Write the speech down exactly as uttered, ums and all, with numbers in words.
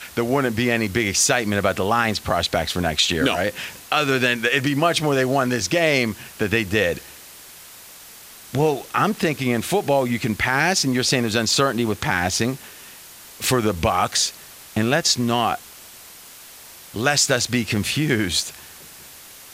there wouldn't be any big excitement about the Lions prospects for next year, no. right? Other than it'd be much more they won this game that they did. Well, I'm thinking in football you can pass, and you're saying there's uncertainty with passing for the Bucs, and let's not, lest us be confused.